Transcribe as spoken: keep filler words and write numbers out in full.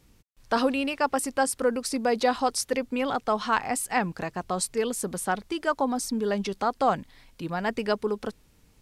Tahun ini kapasitas produksi baja hot strip mill atau H S M Krakatau Steel sebesar tiga koma sembilan juta ton, di mana tiga puluh persen